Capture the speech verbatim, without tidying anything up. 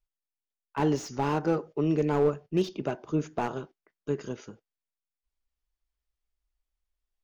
Alles vage, ungenaue, nicht überprüfbare Begriffe.